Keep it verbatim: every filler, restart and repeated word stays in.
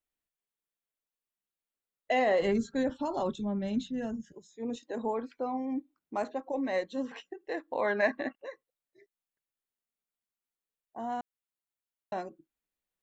É, é isso que eu ia falar. Ultimamente, as- os filmes de terror estão mais pra comédia do que terror, né? Ah,